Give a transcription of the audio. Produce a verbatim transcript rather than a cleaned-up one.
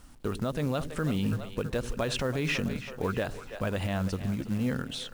There was nothing left for me but death by starvation or death by the hands of the mutineers.